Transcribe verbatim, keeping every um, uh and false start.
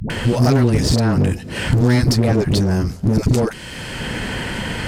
while utterly astounded, ran together to them in the port.